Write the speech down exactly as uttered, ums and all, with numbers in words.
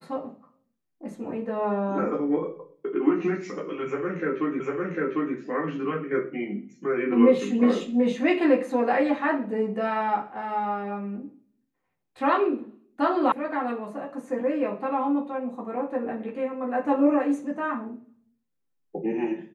ص- اسمه ايه ده؟ لا هو ويكليكس اللي زمان كانت ويك... زمان كانت ويكليكس، ما اعرفش دلوقتي كانت مين اسمها ايه دلوقتي، مش مش عارف. مش مش ويكيليكس ولا اي حد ده. آم، ترامب طلع اتفرج على الوثائق السرية، وطلع هم بتوع المخابرات الأمريكية هم اللي قتلوا الرئيس بتاعهم. مم.